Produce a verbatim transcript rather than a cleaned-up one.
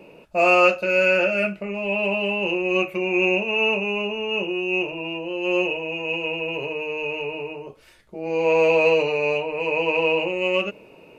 a templo tuo, quod